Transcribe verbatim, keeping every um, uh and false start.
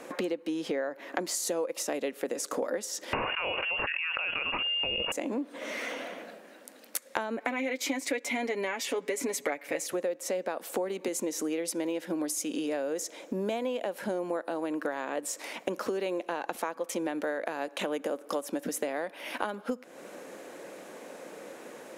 happy to be here. I'm so excited for this course. Um, and I had a chance to attend a Nashville business breakfast with, I'd say, about forty business leaders, many of whom were C E Os, many of whom were Owen grads, including uh, a faculty member, uh, Kelly Goldsmith was there, um, who